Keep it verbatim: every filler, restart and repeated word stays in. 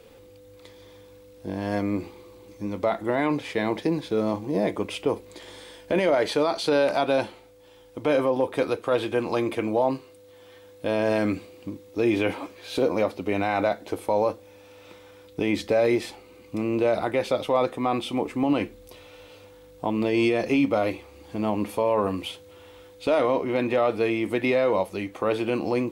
um, in the background shouting, so yeah, good stuff. Anyway, so that's uh, had a, a bit of a look at the President Lincoln one. Um, these are certainly have to be an hard act to follow these days, and uh, I guess that's why they command so much money on the uh, eBay and on forums. So I hope you've enjoyed the video of the President Lincoln.